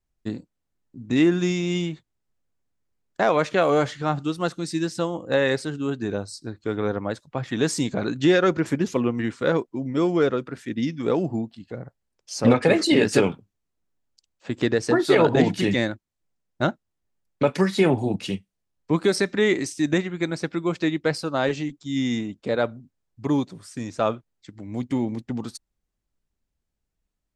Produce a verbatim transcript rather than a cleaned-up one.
E dele. É, eu acho que, eu acho que as duas mais conhecidas são é, essas duas dele, as que a galera mais compartilha. Assim, cara, de herói preferido, falando do Homem de Ferro, o meu herói preferido é o Hulk, cara. Não Só que eu fiquei, decep... acredito. fiquei Por que o decepcionado desde Hulk? pequeno. Hã? Mas por que o Hulk? Porque eu sempre, se- desde pequeno, eu sempre gostei de personagem que, que era bruto, assim, sabe? Tipo, muito, muito bruto.